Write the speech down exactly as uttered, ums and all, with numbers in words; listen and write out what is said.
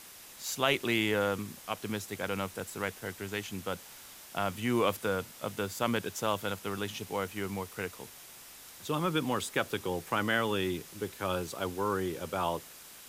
slightly um, optimistic, I don't know if that's the right characterization, but uh, view of the of the summit itself and of the relationship, or if you're more critical? So I'm a bit more skeptical, primarily because I worry about